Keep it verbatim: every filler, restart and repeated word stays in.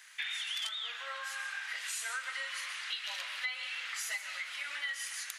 Liberals, conservatives, people of faith, secular humanists,